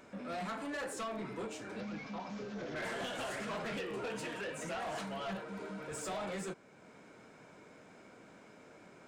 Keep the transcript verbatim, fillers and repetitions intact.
Uh, how can that song be butchered? That's impossible. It butchers itself, but the song is a